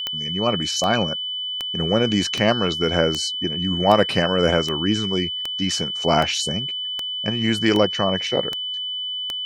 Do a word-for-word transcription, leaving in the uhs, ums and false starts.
and you want to be silent. You know, one of these cameras that has, you know, you want a camera that has a reasonably decent flash sync, and you use the electronic shutter.